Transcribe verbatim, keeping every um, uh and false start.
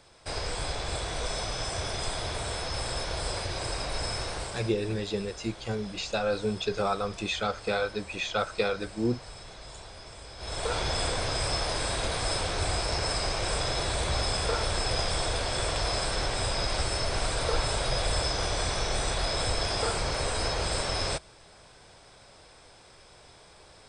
اگه علم ژنتیک کمی بیشتر از اون که تا الان پیشرفت کرده پیشرفت کرده بود،